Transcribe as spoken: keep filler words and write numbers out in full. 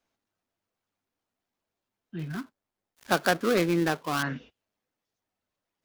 Sakatu egindakoan.